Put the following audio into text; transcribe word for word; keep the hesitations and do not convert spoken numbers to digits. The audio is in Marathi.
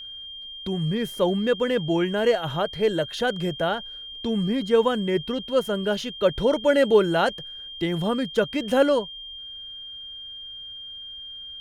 तुम्ही सौम्यपणे बोलणारे आहात हे लक्षात घेता, तुम्ही जेव्हा नेतृत्व संघाशी कठोरपणे बोललात तेव्हा मी चकित झालो.